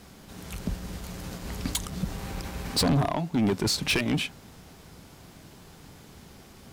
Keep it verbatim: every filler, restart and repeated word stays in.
Somehow we can get this to change.